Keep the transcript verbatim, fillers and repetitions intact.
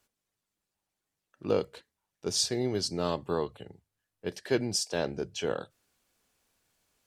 Look, the seam is now broken. It couldn't stand the jerk.